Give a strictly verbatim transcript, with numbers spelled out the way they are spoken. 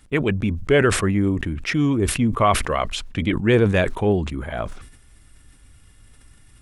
It would be better for you to chew a few cough drops to get rid of that cold you have.